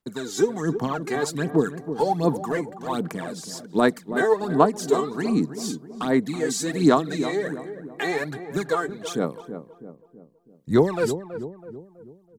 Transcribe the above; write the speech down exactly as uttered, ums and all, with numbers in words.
The Zoomer Podcast Network, home of great podcasts like Marilyn Lightstone Reads, Idea City on the Air, and The Garden Show. You're listening.